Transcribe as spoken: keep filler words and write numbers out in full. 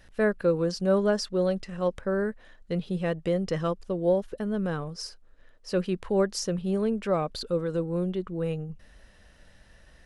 Ferko was no less willing to help her than he had been to help the wolf and the mouse, so he poured some healing drops over the wounded wing.